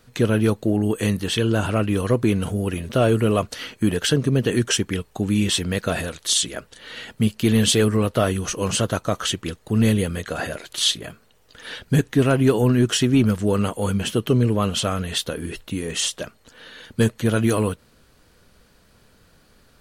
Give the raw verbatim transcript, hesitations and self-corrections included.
Radio kuuluu entisellä Radio Robin Hoodin taajuudella yhdeksänkymmentäyksi pilkku viisi megahertsiä. Mikkelin seudulla taajuus on sata kaksi pilkku neljä megahertsiä. Mökkiradio on yksi viime vuonna ohjelmistotoimiluvan saaneista yhtiöistä. Mökkiradio aloitti